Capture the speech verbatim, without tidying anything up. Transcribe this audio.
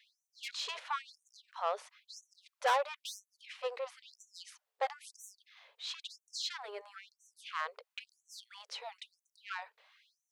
She finds the pulse, darted her fingers at his face, but instead she dropped the shilling in the artist's hand and instantly turned towards the car.